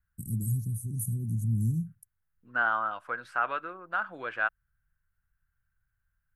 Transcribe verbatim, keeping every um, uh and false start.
A D R já foi no sábado de manhã? Não, não, foi no sábado na rua já.